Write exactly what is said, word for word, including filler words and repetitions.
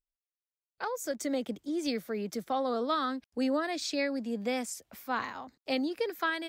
Also, to make it easier for you to follow along, we want to share with you this file. And you can find it